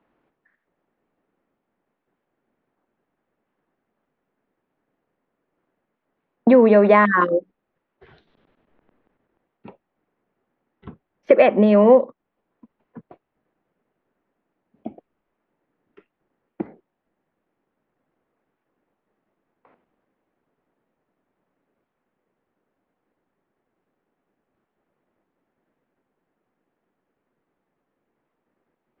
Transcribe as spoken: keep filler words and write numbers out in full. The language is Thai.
อยู่ยาวๆสิบเอ็ดนิ้ว